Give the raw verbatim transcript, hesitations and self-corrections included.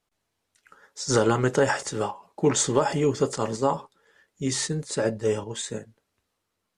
S ẓẓlamit ay ḥettbeɣ, kul ṣṣbeḥ yiwet ad terẓaɣ, yes-sent sɛeddayeɣ ussan.